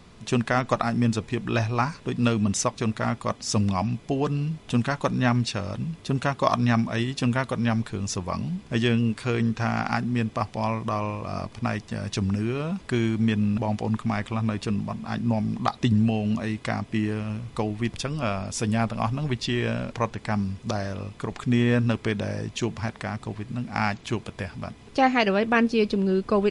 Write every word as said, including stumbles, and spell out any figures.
ជួនកាលគាត់អាចមានសភាពលេះឡាស់ដូចនៅមិនសុខជួនកាលគាត់សំងំពួនជួនកាលគាត់ញ៉ាំច្រើនជួនកាលគាត់អត់ញ៉ាំអីជួនកាលគាត់ញ៉ាំគ្រឿងស្រវឹងហើយយើងឃើញថាអាចមានប៉ះពាល់ដល់ផ្នែកជំនឿគឺមានបងប្អូនខ្មែរខ្លះនៅជនបទអាចនាំដាក់ទីងមងអីការពារកូវីដអញ្ចឹងសញ្ញាទាំងអស់ហ្នឹងវាជាប្រតិកម្មដែលគ្រប់គ្នានៅពេលដែលជួបហេតុការណ៍កូវីដហ្នឹងអាចជួបប្រទះបាទចា៎ហេតុអ្វីបានជាជំងឺកូវីដ